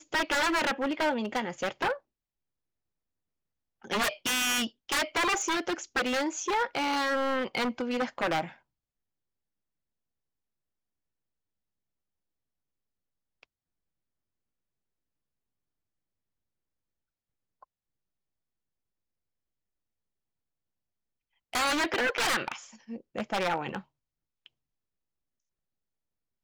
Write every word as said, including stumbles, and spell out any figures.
está acá en la República Dominicana, ¿cierto? Eh, ¿Y qué tal ha sido tu experiencia en, en tu vida escolar? Eh, yo creo que ambas. Estaría bueno.